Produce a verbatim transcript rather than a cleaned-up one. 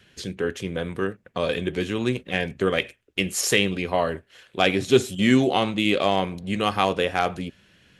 thirteen member uh individually, and they're like insanely hard. Like it's just you on the um you know how they have the